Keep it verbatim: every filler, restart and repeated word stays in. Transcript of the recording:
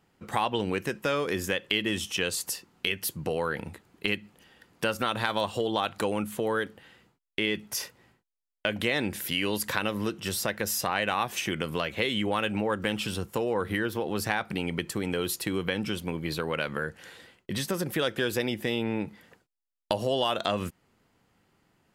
The problem with it, though, is that it is just, it's boring. It does not have a whole lot going for it. It, again, feels kind of just like a side offshoot of like, hey, you wanted more Adventures of Thor. Here's what was happening in between those two Avengers movies or whatever. It just doesn't feel like there's anything, a whole lot of